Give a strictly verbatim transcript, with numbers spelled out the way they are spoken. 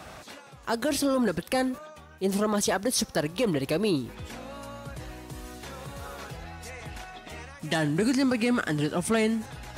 agar selalu mendapatkan informasi update seputar game dari kami. Dan berikut lima game Android offline